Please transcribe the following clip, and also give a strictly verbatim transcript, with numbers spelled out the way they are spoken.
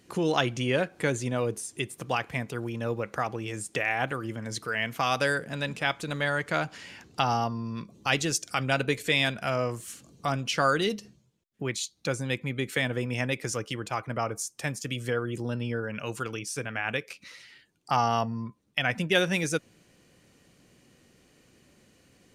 cool idea because, you know, it's it's the Black Panther we know, but probably his dad or even his grandfather and then Captain America. Um, I just I'm not a big fan of Uncharted, which doesn't make me a big fan of Amy Hennig because, like you were talking about, it tends to be very linear and overly cinematic. Um, and I think the other thing is that